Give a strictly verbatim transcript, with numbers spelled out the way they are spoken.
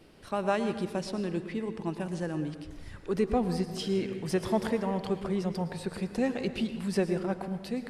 Travaille et qui façonne le cuivre pour en faire des alambics. Au départ, vous, étiez, vous êtes rentré dans l'entreprise en tant que secrétaire et puis vous avez raconté